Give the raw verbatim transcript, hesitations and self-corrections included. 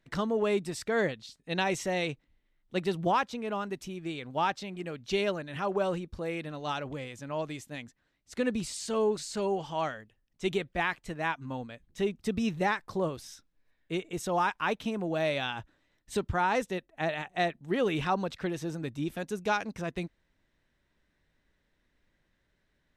come away discouraged. And I say, like, just watching it on the T V and watching, you know, Jalen and how well he played in a lot of ways and all these things, it's going to be so, so hard to get back to that moment, to to be that close. It, it, so I, I came away uh, surprised at, at, at really how much criticism the defense has gotten, because I think